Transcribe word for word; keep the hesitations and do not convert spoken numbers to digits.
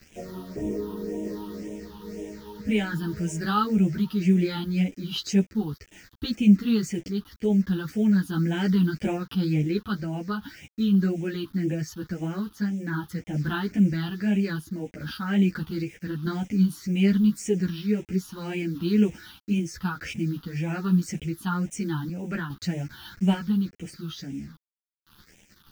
Prijazen pozdrav v rubriki Življenje išče pot. petintrideset let Tom telefona za mlade in otroke je lepa doba in dolgoletnega svetovalca Naceta Breitenbergerja smo vprašali, katerih vrednot in smernic se držijo pri svojem delu in s kakšnimi težavami se klicalci nanjo obračajo. Vabljeni k poslušanju.